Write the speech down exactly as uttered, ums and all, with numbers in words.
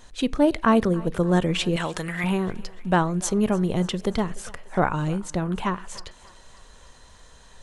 She played idly with the letter she held in her hand, balancing it on the edge of the desk, her eyes downcast.